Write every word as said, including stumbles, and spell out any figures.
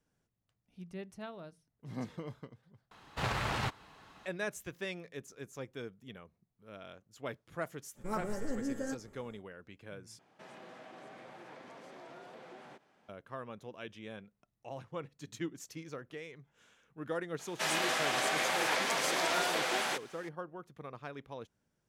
He did tell us. And that's the thing. It's it's like the, you know, uh, that's why I preface, preface this by saying this doesn't go anywhere, because uh, Karaman told I G N, all I wanted to do is tease our game. Regarding our social media presence, it's already hard work to put on a highly polished